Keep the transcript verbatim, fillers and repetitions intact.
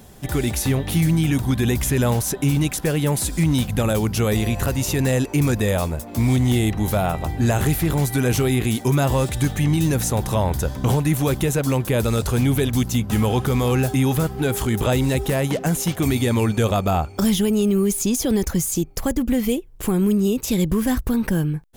Une collection qui unit le goût de l'excellence et une expérience unique dans la haute joaillerie traditionnelle et moderne. Mounier et Bouvard, la référence de la joaillerie au Maroc depuis mille neuf cent trente. Rendez-vous à Casablanca dans notre nouvelle boutique du Morocco Mall et au vingt-neuf rue Brahim Nakai ainsi qu'au Méga Mall de Rabat. Rejoignez-nous aussi sur notre site w w w point mounier tiret bouvard point com.